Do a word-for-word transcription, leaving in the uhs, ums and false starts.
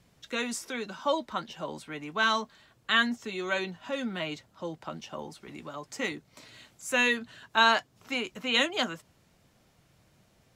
which goes through the hole punch holes really well, and through your own homemade hole punch holes really well too. So uh, the, the only other